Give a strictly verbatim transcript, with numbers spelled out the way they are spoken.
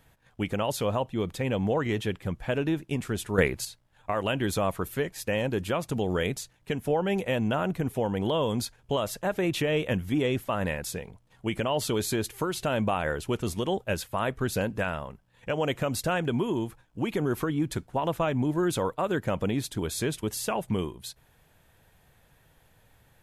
We can also help you obtain a mortgage at competitive interest rates. Our lenders offer fixed and adjustable rates, conforming and non-conforming loans, plus F H A and V A financing. We can also assist first-time buyers with as little as five percent down. And when it comes time to move, we can refer you to qualified movers or other companies to assist with self-moves.